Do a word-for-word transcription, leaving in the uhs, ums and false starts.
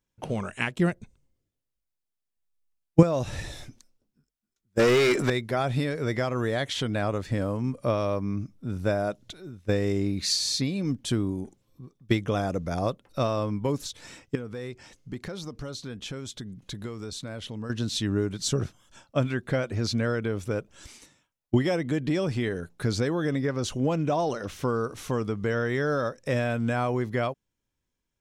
corner. Accurate? Well, they they got him. They got a reaction out of him um, that they seem to be glad about. Um, both, you know, they because the president chose to to go this national emergency route, it sort of undercut his narrative that we got a good deal here because they were going to give us one dollar for for the barrier, and now we've got